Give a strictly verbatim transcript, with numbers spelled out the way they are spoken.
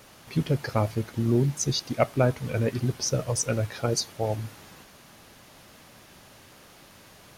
In der Computergrafik lohnt sich die Ableitung einer Ellipse aus einer Kreisform.